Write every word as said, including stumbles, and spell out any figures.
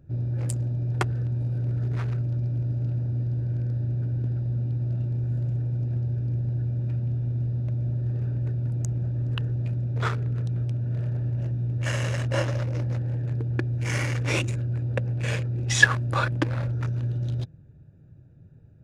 He's so fucked up.